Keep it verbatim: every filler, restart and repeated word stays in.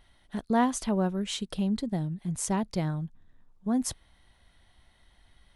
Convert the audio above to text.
At last, however, she came to them and sat down once